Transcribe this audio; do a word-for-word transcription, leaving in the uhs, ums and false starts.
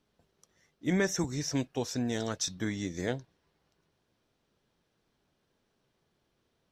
I ma tugi tmeṭṭut-nni ad teddu yid-i?